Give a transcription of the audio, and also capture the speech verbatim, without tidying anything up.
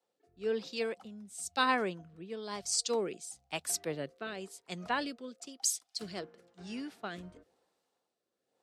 You'll hear inspiring real-life stories, expert advice, and valuable tips to help you find